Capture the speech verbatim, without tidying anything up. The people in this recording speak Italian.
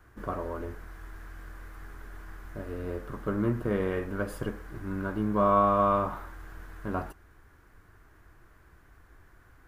parole. E probabilmente deve essere una lingua latina.